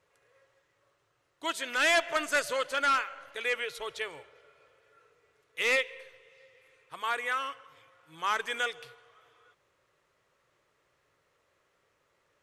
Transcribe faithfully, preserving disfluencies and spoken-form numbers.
कुछ नएपन से सोचना के लिए भी सोचे वो। एक, हमारे यहां मार्जिनल